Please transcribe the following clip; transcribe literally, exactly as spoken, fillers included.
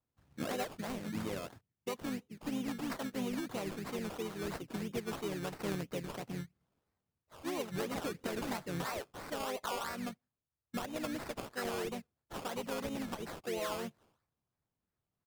No, that's fine. Yeah. But can, can you do something with you guys in Santa Fe, Lucy? Can you give us your left turn in thirty seconds? Yeah, ready for thirty seconds. Alright, so, um, my name is sixth grade. I started building in high school.